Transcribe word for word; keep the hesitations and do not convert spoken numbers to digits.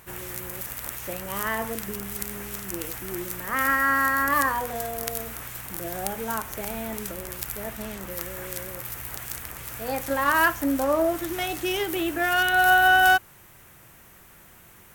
Sing I will be with you, my love. But locks and bolts that hinder. It's locks and bolts is made to be broke.